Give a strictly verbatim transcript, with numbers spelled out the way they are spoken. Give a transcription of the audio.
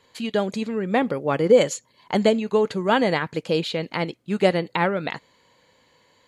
you don't even remember what it is. And then you go to run an application and you get an error message.